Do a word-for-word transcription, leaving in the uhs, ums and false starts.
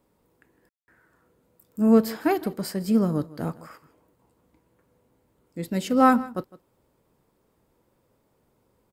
Вот, а эту посадила вот так. То есть начала...